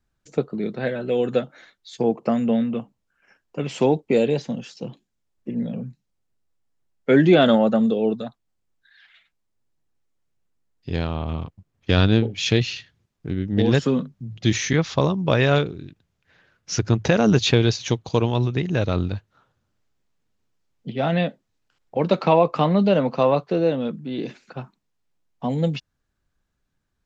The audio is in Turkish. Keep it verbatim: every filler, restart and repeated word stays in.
takılıyordu. Herhalde orada soğuktan dondu. Tabii soğuk bir yer ya sonuçta. Bilmiyorum. Öldü yani o adam da orada. Ya yani O, şey o millet su düşüyor falan bayağı sıkıntı herhalde, çevresi çok korumalı değil herhalde. yani orada Kavak Kanlıdere mi Kavaklıdere mi bir ka- kanlı bir